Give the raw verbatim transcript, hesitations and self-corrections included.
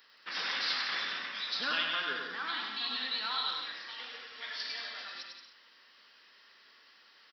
nine hundred. nine hundred dollars.